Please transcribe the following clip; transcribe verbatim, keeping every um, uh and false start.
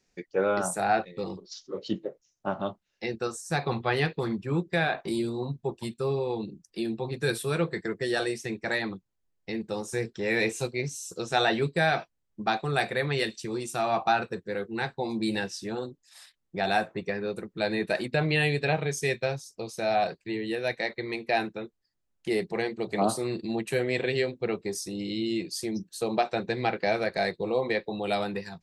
te queda eh, Exacto. pues, flojita. Ajá. Entonces se acompaña con yuca y un poquito, y un poquito de suero, que creo que ya le dicen crema. Entonces, ¿qué eso que es? O sea, la yuca va con la crema y el chivo guisado aparte, pero es una combinación galáctica, es de otro planeta. Y también hay otras recetas, o sea, criollas de acá que me encantan, que por ejemplo, que no Ajá. son mucho de mi región, pero que sí, sí son bastante marcadas de acá de Colombia, como la bandeja